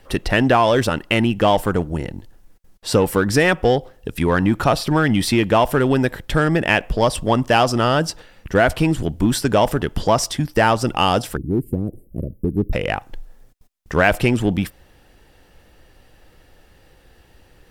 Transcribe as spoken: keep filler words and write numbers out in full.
to ten dollars on any golfer to win. So, for example, if you are a new customer and you see a golfer to win the tournament at plus one thousand odds, DraftKings will boost the golfer to plus two thousand odds for your shot at a bigger payout. DraftKings will be